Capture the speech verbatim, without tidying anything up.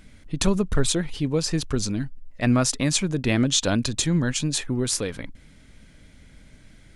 He told the purser he was his prisoner and must answer the damage done to two merchants who were slaving.